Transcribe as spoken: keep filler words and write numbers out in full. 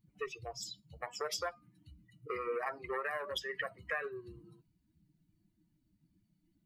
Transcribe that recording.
más, con más fuerza. Eh, han logrado conseguir capital